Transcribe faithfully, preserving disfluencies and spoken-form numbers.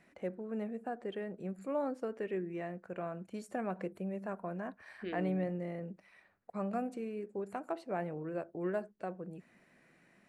대부분의 회사들은 인플루언서들을 위한 그런 디지털 마케팅 회사거나 음, 아니면은 관광지고 땅값이 많이 올라, 올랐다 보니